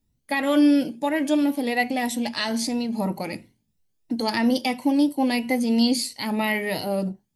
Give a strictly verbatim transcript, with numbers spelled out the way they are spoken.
কারণ পরের জন্য ফেলে রাখলে আসলে আলসেমি ভর করে। তো আমি এখনই কোনো একটা জিনিস আমার